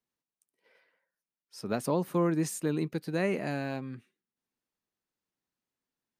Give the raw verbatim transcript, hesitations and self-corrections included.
So that's all for this little input today. Um,